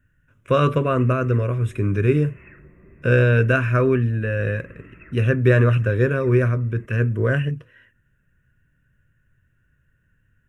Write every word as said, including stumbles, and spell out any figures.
فطبعا بعد ما راحوا اسكندرية، آه، ده حاول آه، يحب يعني واحدة غيرها، وهي حبت تحب واحد.